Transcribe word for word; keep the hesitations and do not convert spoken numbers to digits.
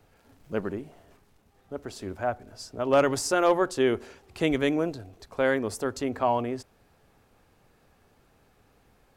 liberty, and the pursuit of happiness. And that letter was sent over to the King of England, declaring those thirteen colonies